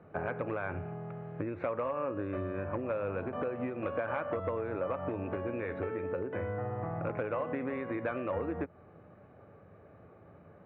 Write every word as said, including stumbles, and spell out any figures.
ở trong làng. Nhưng sau đó thì không ngờ là cái cơ duyên mà ca hát của tôi là bắt nguồn từ cái nghề sửa điện tử này. Từ đó ti vi thì đang nổi cái